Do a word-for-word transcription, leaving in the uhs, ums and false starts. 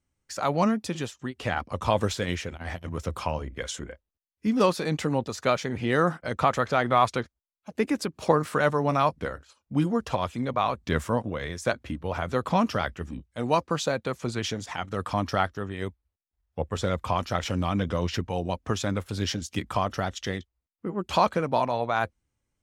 So I wanted to just recap a conversation I had with a colleague yesterday. Even though it's an internal discussion here at Contract Diagnostics, I think it's important for everyone out there. We were talking about different ways that people have their contract review and what percent of physicians have their contract review, what percent of contracts are non-negotiable, what percent of physicians get contracts changed. We were talking about all that.